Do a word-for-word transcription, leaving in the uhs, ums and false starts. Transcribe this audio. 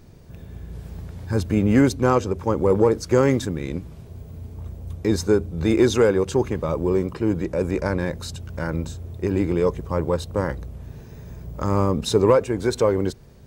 has been used now to the point where what it's going to mean is that the Israel you're talking about will include the, uh, the annexed and illegally occupied West Bank. Um, so the right to exist argument is